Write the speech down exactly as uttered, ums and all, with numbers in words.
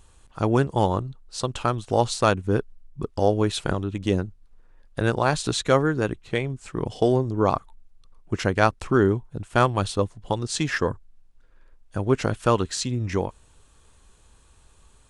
I went on, sometimes lost sight of it, but always found it again, and at last discovered that it came through a hole in the rock, which I got through, and found myself upon the seashore, at which I felt exceeding joy.